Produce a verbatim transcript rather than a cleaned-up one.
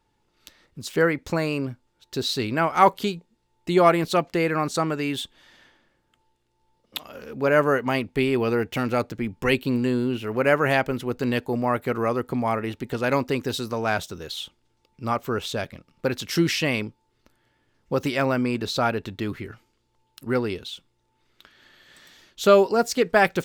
It's very plain to see. Now, I'll keep the audience updated on some of these, uh, whatever it might be, whether it turns out to be breaking news or whatever happens with the nickel market or other commodities, because I don't think this is the last of this. Not for a second. But it's a true shame what the L M E decided to do here. It really is. So let's get back to